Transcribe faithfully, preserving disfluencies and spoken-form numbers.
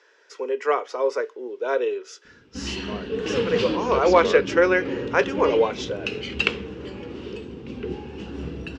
when it drops. I was like, ooh, that is smart. Somebody go, oh, I watched that trailer. I do want to watch that.